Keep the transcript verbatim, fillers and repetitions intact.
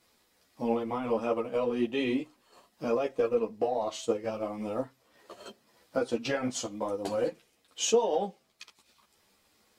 only mine will have an L E D. I like that little boss they got on there. That's a Jensen, by the way. So,